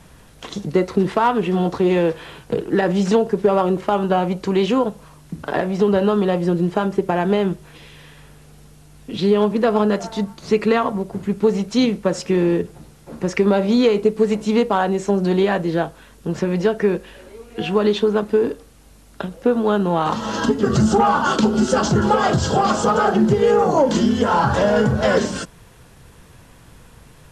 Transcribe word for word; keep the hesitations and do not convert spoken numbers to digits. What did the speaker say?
d'être une femme, je vais montrer euh, la vision que peut avoir une femme dans la vie de tous les jours. La vision d'un homme et la vision d'une femme, c'est pas la même. J'ai envie d'avoir une attitude, c'est clair, beaucoup plus positive parce que, parce que ma vie a été positivée par la naissance de Léa déjà. Donc ça veut dire que je vois les choses un peu, un peu moins noires.